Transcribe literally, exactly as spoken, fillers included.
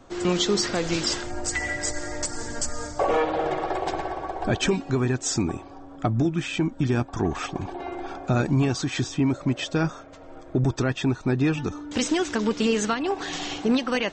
научился ходить. О чем говорят сны? О будущем или о прошлом? О неосуществимых мечтах? Об утраченных надеждах? Приснилось, как будто я ей звоню, и мне говорят: